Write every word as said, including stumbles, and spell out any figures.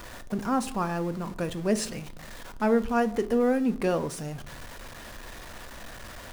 When asked why I would not go to Wesley, I replied that there were only girls there.